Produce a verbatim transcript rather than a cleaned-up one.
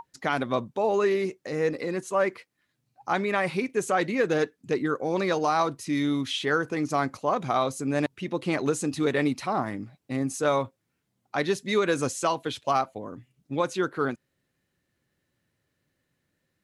kind of a bully. And, and it's like, I mean, I hate this idea that that you're only allowed to share things on Clubhouse and then people can't listen to it any time. And so I just view it as a selfish platform. What's your current